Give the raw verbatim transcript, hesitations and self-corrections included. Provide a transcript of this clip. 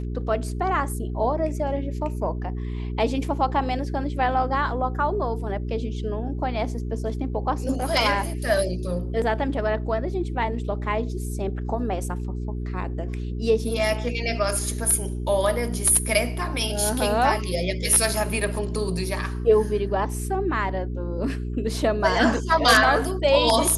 tu pode esperar, assim, horas e horas de fofoca. A gente fofoca menos quando a gente vai logar local novo, né? Porque a gente não conhece as pessoas, tem pouco assunto pra falar. Não conhece tanto. Exatamente. Agora, quando a gente vai nos locais de sempre, começa a fofocada. E, a gente... e é aquele negócio, tipo assim, olha discretamente uhum. quem tá ali. Aí a pessoa já vira com tudo, já. Eu viro igual a Samara do, do chamado. É a Samara do posto.